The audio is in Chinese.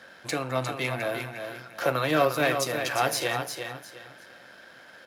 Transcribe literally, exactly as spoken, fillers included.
症状的病人可能要在检查前